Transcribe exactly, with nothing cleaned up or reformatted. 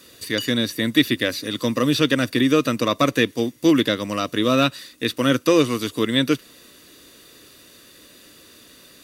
Investigaciones científicas. El compromiso que han adquirido tanto la parte pública como la privada es poner todos los descubrimientos